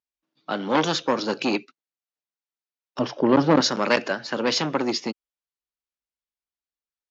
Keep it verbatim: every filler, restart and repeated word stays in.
En molts esports d'equip, els colors de la samarreta serveixen per distingir